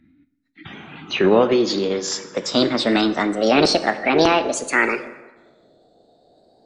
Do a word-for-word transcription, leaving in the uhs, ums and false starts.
Through all these years, the team has remained under the ownership of Gremio Lusitano.